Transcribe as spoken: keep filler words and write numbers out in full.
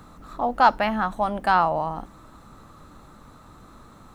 เขากลับไปหาคนเก่าอ่ะ